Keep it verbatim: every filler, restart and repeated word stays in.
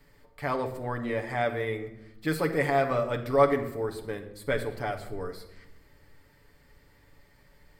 California having, just like they have a, a drug enforcement special task force,